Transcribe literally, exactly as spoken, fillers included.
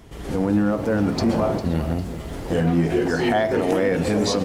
And when you're up there in the tee box, mm-hmm. and you, you're hacking away and hitting some